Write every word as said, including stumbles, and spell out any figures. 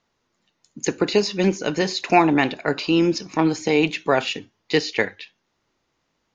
The participants of this tournament are teams from the Sagebrush District.